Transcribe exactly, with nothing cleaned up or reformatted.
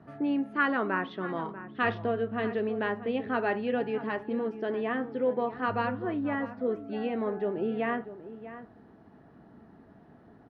تسنیم سلام بر شما. هشتاد و پنجمین بسته خبری رادیو تسنیم استان یزد رو با خبرهایی از توصیه امام جمعه یزد